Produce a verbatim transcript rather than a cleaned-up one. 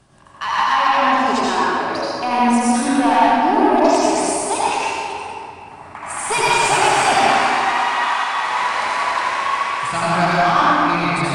Sandra